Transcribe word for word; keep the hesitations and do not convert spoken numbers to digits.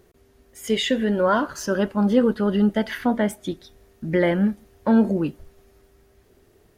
Ses cheveux noirs se répandirent autour d'une tête fantastique, blême, enrouée.